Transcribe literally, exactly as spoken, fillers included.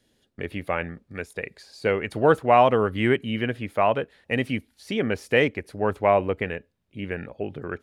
if you find mistakes. So it's worthwhile to review it even if you filed it. And if you see a mistake, it's worthwhile looking at even older